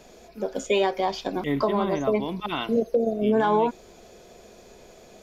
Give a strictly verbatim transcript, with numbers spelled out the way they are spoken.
lo que sea que haya, ¿no? El Como tema de no la sé, bomba. no sé, una bomba.